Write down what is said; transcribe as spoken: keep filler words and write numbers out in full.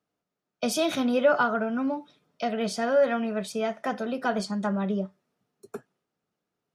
Es ingeniero agrónomo egresado de la Universidad Católica de Santa María.